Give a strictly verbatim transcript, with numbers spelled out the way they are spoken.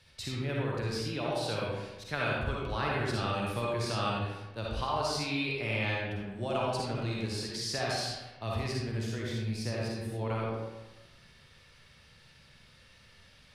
to him, or does he also just kind of put blinders on and focus on the policy and what ultimately the success of his administration, he says, in Florida